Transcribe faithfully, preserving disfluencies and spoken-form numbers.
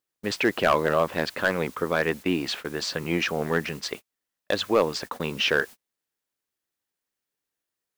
Mister Kalganov has kindly provided these for this unusual emergency, as well as a clean shirt.